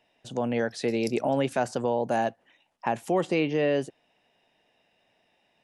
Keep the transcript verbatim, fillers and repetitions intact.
Festival in New York City, the only festival that had four stages.